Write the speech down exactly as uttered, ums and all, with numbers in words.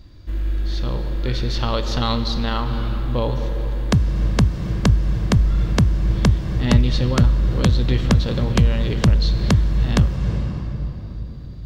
So this is how it sounds now, both. And you say, well, where's the difference? I don't hear any difference.